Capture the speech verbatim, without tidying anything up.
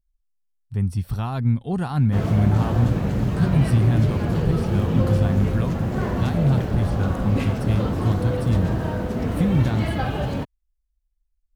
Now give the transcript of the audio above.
Wenn Sie Fragen oder Anmerkungen haben, können Sie Herrn Doktor Pichler unter seinem Blog reinhard pichler punkt d t kontaktieren. Vielen Dank.